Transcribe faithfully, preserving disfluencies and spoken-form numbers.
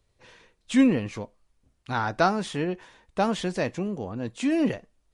军人说啊，当时当时在中国呢，军人